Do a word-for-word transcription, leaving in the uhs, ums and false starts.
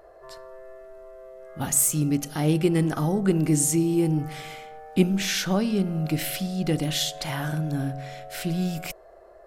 was sie mit eigenen Augen gesehen, im scheuen Gefieder der Sterne fliegt